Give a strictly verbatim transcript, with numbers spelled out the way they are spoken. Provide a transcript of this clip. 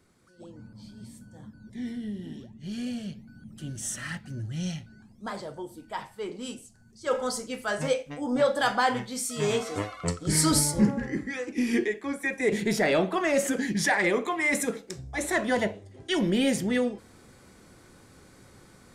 Cientista. É, quem sabe, não é? Mas já vou ficar feliz se eu conseguir fazer o meu trabalho de ciências. Isso sim. Com certeza. Já é um começo, já é um começo. Mas sabe, olha, eu mesmo, eu...